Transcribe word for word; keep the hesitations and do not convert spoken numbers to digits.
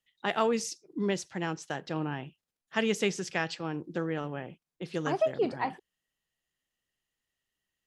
I always mispronounce that, don't I? How do you say Saskatchewan the real way if you live I think there? You, I,